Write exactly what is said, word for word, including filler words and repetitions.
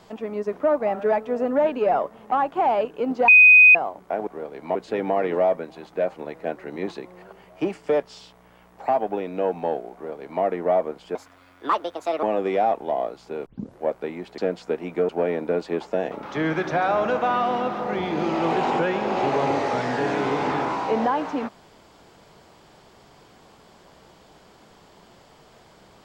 Country music program directors in radio, I K in Jacksonville. I would really I would say Marty Robbins is definitely country music. He fits probably no mold, really. Marty Robbins just might be considered one of the outlaws, the, what they used to sense that he goes away and does his thing. To the town of our free loaded train to Oakland. In nineteen